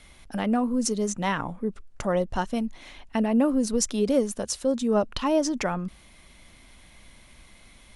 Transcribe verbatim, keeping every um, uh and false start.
"And I know whose it is now," retorted Puffin, "and I know whose whiskey it is that's filled you up tight as a drum."